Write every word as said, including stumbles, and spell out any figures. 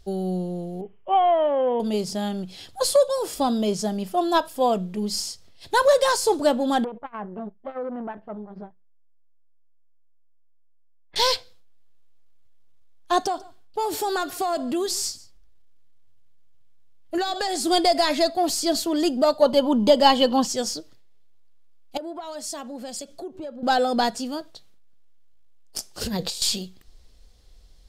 Oh, mes amis. Moi, souvent, femme, mes amis, femme n'a pas douce. N'a pas garçon prêt pour demander pardon. Pas même pas femme comme ça. Hein? Attends, pour femme n'a pas douce. L'on besoin de dégager conscience ou lik bon côté pour dégager conscience. Et pour pas ça pour faire ce coup de pied pour ballon bâtiment. Chi.